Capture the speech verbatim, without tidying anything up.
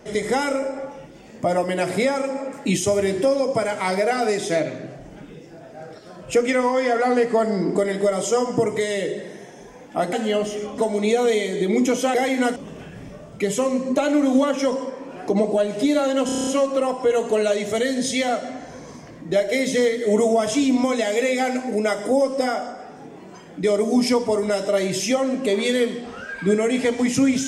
Festejar, para homenajear y sobre todo para agradecer. Yo quiero hoy hablarles con, con el corazón porque acá años, comunidad de, de muchos años, hay una que son tan uruguayos como cualquiera de nosotros, pero con la diferencia de aquel uruguayismo le agregan una cuota de orgullo por una tradición que viene de un origen muy suizo.